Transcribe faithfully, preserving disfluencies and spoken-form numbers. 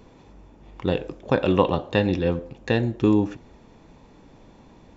like quite a lot lah ten eleven ten to